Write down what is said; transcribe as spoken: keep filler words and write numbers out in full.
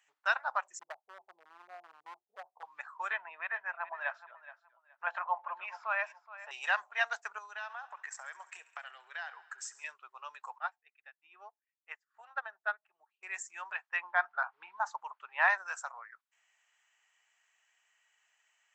fomentar la participación femenina en industrias con mejores niveles de remuneración. Nuestro compromiso es seguir ampliando este programa porque sabemos que para lograr un crecimiento económico más equitativo es fundamental que mujeres y hombres tengan las mismas oportunidades de desarrollo.